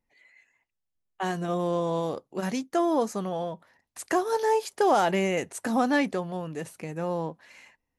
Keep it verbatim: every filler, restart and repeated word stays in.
あの、割と、その、使わない人はあれ、使わないと思うんですけど、